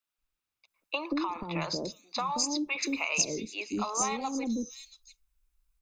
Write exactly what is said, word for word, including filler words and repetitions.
In contrast, John's briefcase is a line of